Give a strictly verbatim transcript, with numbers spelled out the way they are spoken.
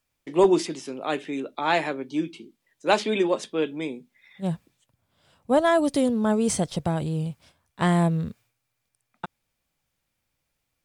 a global citizen, I feel I have a duty. So that's really what spurred me. Yeah. When I was doing my research about you, um,